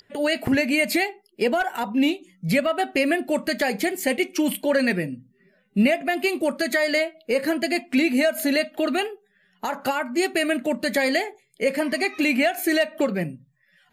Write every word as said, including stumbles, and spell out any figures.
Way খুলে গিয়েছে। এবার আপনি যেভাবে পেমেন্ট করতে চাইছেন সেটি চুজ করে নেবেন। নেট ব্যাংকিং করতে চাইলে এখান থেকে ক্লিক হেয়ার সিলেক্ট করবেন, আর কার্ড দিয়ে পেমেন্ট করতে চাইলে এখান থেকে ক্লিক হেয়ার সিলেক্ট করবেন।